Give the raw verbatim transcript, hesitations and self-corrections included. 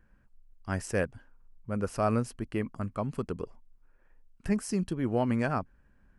I said, when the silence became uncomfortable. "Things seem to be warming up."